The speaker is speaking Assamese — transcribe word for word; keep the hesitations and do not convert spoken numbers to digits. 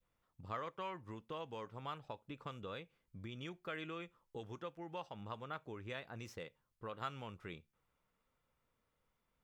ভাৰতৰ দ্ৰুত বৰ্ধমান শক্তিখণ্ডই বিনিয়োগকাৰীলৈ অভূতপূৰ্ব সম্ভাৱনা কঢ়িয়াই আনিছে: প্ৰধানমন্ত্ৰী